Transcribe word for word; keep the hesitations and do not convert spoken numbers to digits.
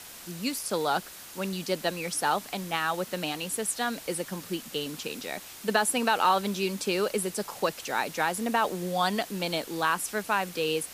used to look when you did them yourself, and now with the Mani system is a complete game changer. The best thing about Olive and June too is it's a quick dry. Dries in about one minute, lasts for five days.